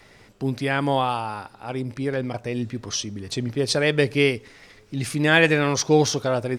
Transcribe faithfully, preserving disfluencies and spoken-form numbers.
puntiamo a, a riempire il martello il più possibile. Cioè, mi piacerebbe che il finale dell'anno scorso, caratterizzato